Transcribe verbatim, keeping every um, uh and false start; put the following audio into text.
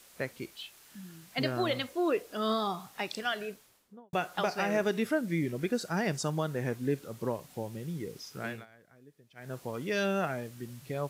package. Mm. And yeah. the food and the food. Oh, I cannot live. No, but, but I have a different view, you know, because I am someone that have lived abroad for many years, right? Mm. I, I lived in China for a year, I've been in K L